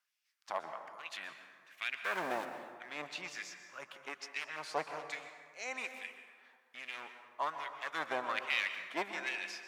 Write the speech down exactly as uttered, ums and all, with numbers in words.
Talking about Pearl Jam to find a better man. I mean, Jesus, like, it's almost like he'll do anything, you know, on the, other than like, hey, I can give you this.